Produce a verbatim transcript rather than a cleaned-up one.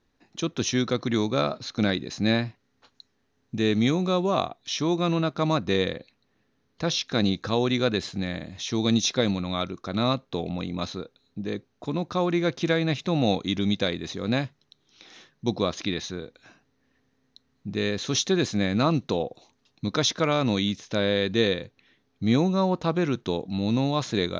ちょっと収穫量が少ないですね。で、みょうがは生姜の仲間で、確かに香りがですね、生姜に近いものがあるかなと思います。で、この香りが嫌いな人もいるみたいですよね。僕は好きです。で、そしてですね、なんと昔からの言い伝えで、みょうがを食べると物忘れが